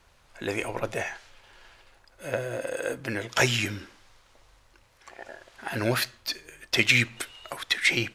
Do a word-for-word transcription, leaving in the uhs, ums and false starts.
الذي أورده ابن القيم عن وفد تجيب أو تجيب